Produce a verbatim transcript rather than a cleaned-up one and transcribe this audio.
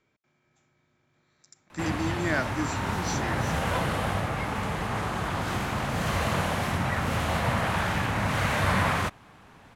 ты меня ты слушаешь?